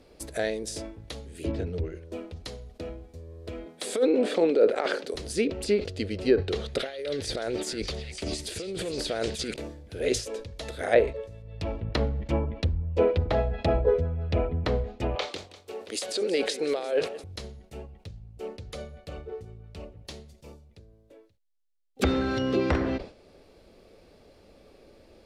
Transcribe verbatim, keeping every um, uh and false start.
eins, wieder null. fünfhundertachtundsiebzig dividiert durch dreiundzwanzig ist fünfundzwanzig, Rest drei. Bis zum nächsten Mal.